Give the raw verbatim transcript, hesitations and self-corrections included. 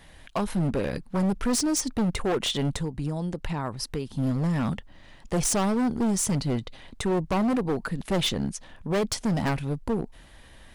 Offenburg, when the prisoners had been tortured until beyond the power of speaking aloud, they silently assented to abominable confessions read to them out of a book.